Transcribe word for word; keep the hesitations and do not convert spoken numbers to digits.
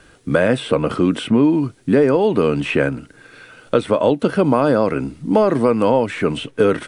Mes aan een goed smoe, jij al doen sjen. As we al te gemai aren, maar van ons urt